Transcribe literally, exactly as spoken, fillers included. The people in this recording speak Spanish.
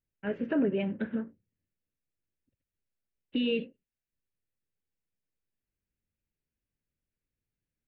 Así está muy bien. Ajá. Y